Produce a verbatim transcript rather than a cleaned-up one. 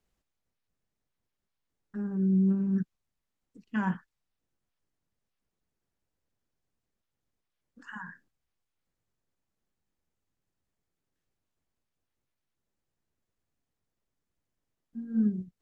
อืมค่ะค่ะอืม